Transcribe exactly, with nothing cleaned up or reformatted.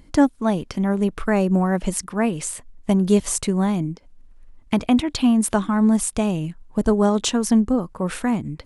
doth late and early pray more of his grace than gifts to lend, and entertains the harmless day with a well-chosen book or friend.